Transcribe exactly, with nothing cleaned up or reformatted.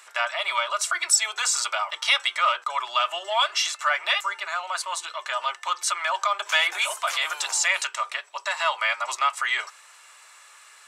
that. Anyway, let's freaking see what this is about. It can't be good. Go to level one. She's pregnant. Freaking hell am I supposed to do? Okay, I'm gonna put some milk on the baby. Nope, I gave it to Santa took it. What the hell, man? That was not for you.